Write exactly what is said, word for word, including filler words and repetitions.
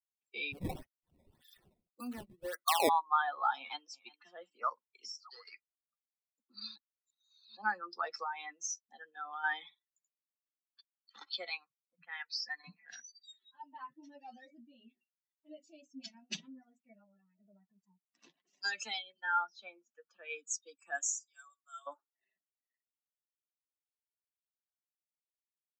I'm gonna be there all my lions because I feel it's I don't like lions. I don't know why. I'm kidding. Okay, I'm sending her. I'm back. Oh my god, there's a bee. And it chased me, and I'm, I'm really scared. Oh my god, I gotta go back inside. Okay, now I'll change the traits because YOLO.